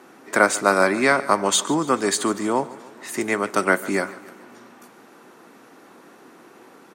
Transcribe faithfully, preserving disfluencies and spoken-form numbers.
trasladaría a Moscú, donde estudió cinematografía.